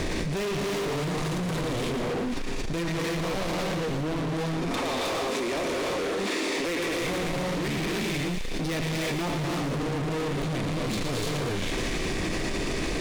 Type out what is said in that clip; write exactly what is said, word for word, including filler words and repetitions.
They were They were all of one one part of the other. They could not read, yet not know the word of God.